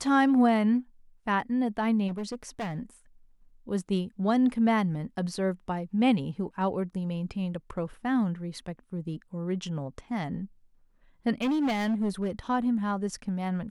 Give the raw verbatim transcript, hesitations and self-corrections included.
time when, fatten at thy neighbor's expense, was the one commandment observed by many who outwardly maintained a profound respect for the original ten, then any man whose wit taught him how this commandment